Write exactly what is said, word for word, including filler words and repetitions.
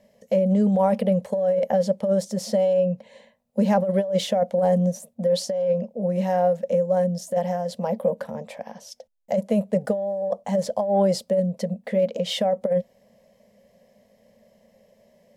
a new marketing ploy, as opposed to saying we have a really sharp lens. They're saying we have a lens that has micro contrast. I think the goal has always been to create a sharper